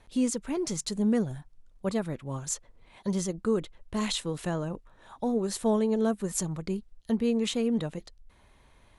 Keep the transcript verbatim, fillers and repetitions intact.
He is apprenticed to the miller, whatever it was, and is a good, bashful fellow, always falling in love with somebody and being ashamed of it.